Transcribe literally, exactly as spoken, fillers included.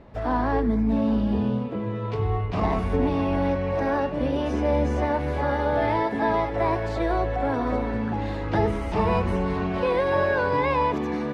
Harmony left me with the pieces of forever that you broke. But since you left,